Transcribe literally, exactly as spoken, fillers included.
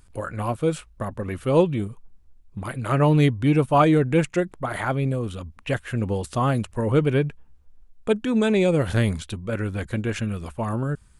important office properly filled, you might not only beautify your district by having those objectionable signs prohibited, but do many other things to better the condition of the farmer